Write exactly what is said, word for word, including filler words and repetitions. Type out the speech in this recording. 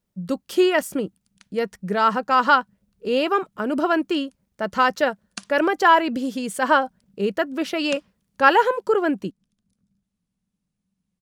दुःखी अस्मि यत् ग्राहकाः एवम् अनुभवन्ति तथा च कर्मचारिभिः सह एतद्विषये कलहं कुर्वन्ति।